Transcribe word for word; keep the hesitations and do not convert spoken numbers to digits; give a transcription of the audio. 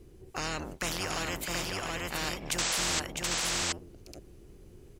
पहली औरत है जो कि जो